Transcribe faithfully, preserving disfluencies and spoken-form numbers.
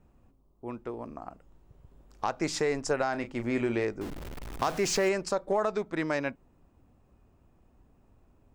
ఉంటూ ఉన్నాడు. అతిశయించడానికి వీలు లేదు, అతిశయించకూడదు ప్రియమైన.